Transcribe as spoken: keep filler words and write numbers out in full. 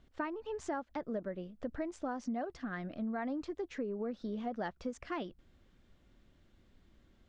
Finding himself at liberty, the prince lost no time in running to the tree where he had left his kite.